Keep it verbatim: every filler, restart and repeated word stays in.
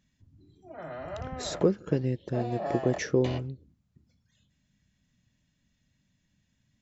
Сколько лет Алле Пугачевой?